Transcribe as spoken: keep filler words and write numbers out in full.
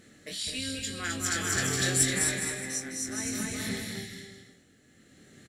A huge milestone just happened.